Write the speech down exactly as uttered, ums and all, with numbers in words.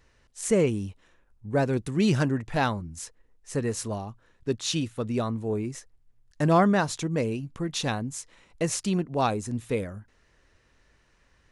Say, rather three hundred pounds, said Isla, the chief of the envoys, and our master may, perchance, esteem it wise and fair.